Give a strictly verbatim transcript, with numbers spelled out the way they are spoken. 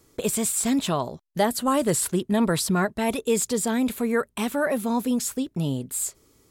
is essential. That's why the Sleep Number Smart Bed is designed for your ever-evolving sleep needs.